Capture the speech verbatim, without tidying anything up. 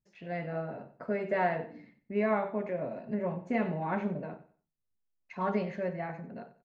之类的，可以在 V R 或者那种建模啊什么的，场景设计啊什么的。